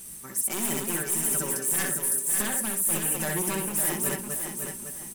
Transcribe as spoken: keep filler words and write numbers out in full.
or saying that they are as old as us. Start by saying thirty-one percent with, with, with, with, with